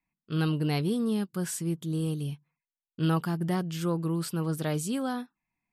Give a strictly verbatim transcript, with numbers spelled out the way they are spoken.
На мгновение посветлели. Но когда Джо грустно возразила,